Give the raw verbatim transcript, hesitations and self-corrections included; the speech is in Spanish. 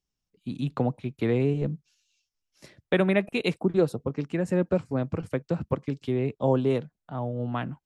y, y como que quiere, pero mira que es curioso, porque él quiere hacer el perfume perfecto es porque él quiere oler a un humano.